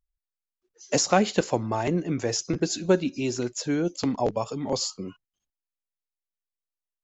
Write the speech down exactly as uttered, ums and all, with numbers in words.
Es reichte vom Main im Westen bis über die Eselshöhe zum Aubach im Osten.